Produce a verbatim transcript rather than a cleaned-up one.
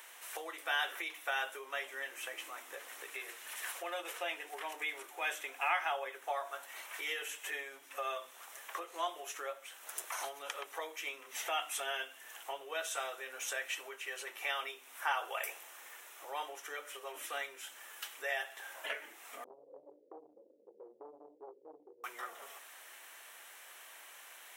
forty-five to fifty-five through a major intersection like that they did. One other thing that we're going to be requesting our highway department is to uh, put rumble strips on the approaching stop sign on the west side of the intersection, which is a county highway. The rumble strips are those things that when you're